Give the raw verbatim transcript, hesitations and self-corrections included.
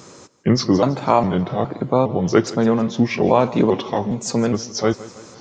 Insgesamt haben den Tag über rund sechs Millionen Zuschauer die Übertragung zumindest Zeit.